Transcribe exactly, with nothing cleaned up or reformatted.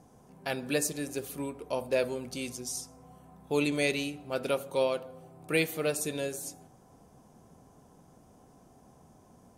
and blessed is the fruit of thy womb, Jesus. Holy Mary, Mother of God, pray for us sinners,